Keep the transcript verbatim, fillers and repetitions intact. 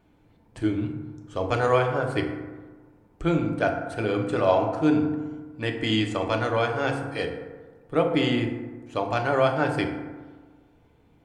ถึงสองพันห้าร้อยห้าสิบเพิ่งจัดเฉลิมฉลองขึ้นในปีสองพันห้าร้อยห้าสิบเอ็ดเพราะปีสองพันห้าร้อยห้าสิบ